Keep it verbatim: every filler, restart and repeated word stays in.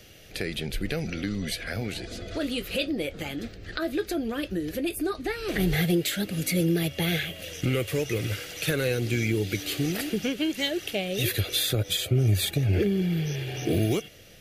Agents, we don't lose houses. Well, you've hidden it then. I've looked on Rightmove and it's not there. I'm having trouble doing my bag. No problem. Can I undo your bikini? Okay. You've got such smooth skin. Mm. Whoop.